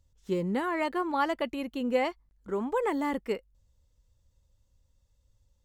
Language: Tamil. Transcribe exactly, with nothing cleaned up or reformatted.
என்ன அழகா மாலை கட்டியிருக்கீங்க. ரொம்ப நல்லா இருக்கு.